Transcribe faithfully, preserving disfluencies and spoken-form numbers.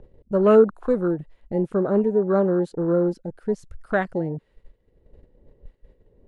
The load quivered, and from under the runners arose a crisp crackling.